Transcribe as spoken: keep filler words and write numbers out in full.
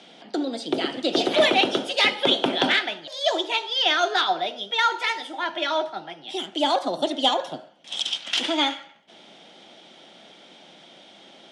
动不动就请假，这变变态。对人，你这家最可怕吧你！你有一天你也要老了，你不要站着说话，不腰疼吧你？哎呀，不腰疼，我何止不腰疼？你看看。